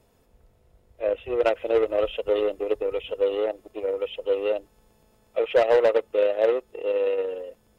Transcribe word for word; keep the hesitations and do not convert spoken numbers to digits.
sida wanaagsan ay noola shaqeeyeen dowladda ula shaqeeyeen guddiga ula shaqeeyeen hawsha hawl adag bay ahayd